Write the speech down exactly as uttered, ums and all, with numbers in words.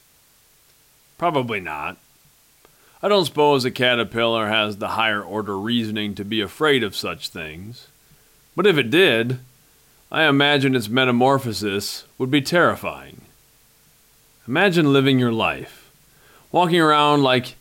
Probably not. I don't suppose a caterpillar has the higher order reasoning to be afraid of such things. But if it did, I imagine its metamorphosis would be terrifying. Imagine living your life, walking around like